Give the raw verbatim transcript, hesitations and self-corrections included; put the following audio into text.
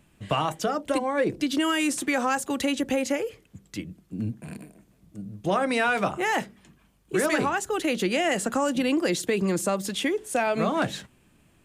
Bathtub? Don't did, worry. Did you know I used to be a high school teacher, P T? Did... Blow me over. Yeah. Used really? to be a high school teacher, yeah. Psychology and English, speaking of substitutes. Um, right.